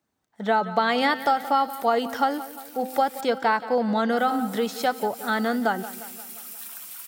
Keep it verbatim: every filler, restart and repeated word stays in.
र बायाँतर्फ पैथल उपत्यकाको मनोरम दृश्यको आनन्द